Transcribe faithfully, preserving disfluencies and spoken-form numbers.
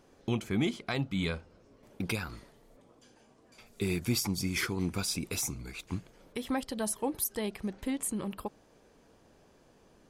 Und für mich ein Bier. Gern. Äh, wissen Sie schon, was Sie essen möchten? Ich möchte das Rumpsteak mit Pilzen und Krucken.